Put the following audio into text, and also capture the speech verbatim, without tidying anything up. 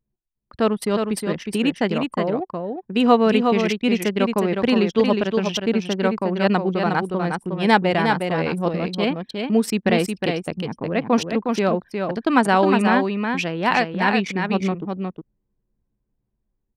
ktorú si odpisuje štyridsať rokov, vy hovoríte, že štyridsať rokov je príliš dlho, pretože štyridsať rokov žiadna budova na Slovensku nenaberá na svojej hodnote, musí prejsť keď nejakou rekonštrukciou. A toto ma zaujíma, že ja ak navýšim hodnotu